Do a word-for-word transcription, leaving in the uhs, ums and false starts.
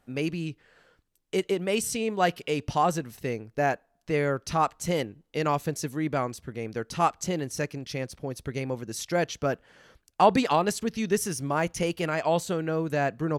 maybe it, it may seem like a positive thing that they're top ten in offensive rebounds per game. They're top ten in second chance points per game over the stretch. But I'll be honest with you, this is my take, and I also know that Bruno